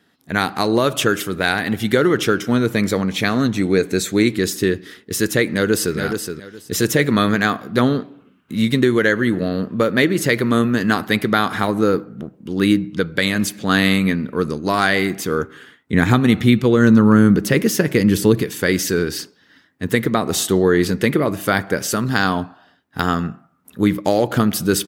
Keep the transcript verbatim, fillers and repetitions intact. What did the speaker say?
And I, I love church for that. And if you go to a church, one of the things I want to challenge you with this week is to is to take notice of that. Notice of that. Is to take a moment out. Don't you can do whatever you want, but maybe take a moment and not think about how the lead the band's playing and or the lights or you know how many people are in the room. But take a second and just look at faces and think about the stories and think about the fact that somehow um, we've all come to this